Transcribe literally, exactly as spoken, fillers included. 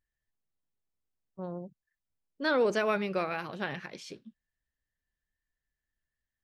哦，那如果在外面乖乖好像也还行。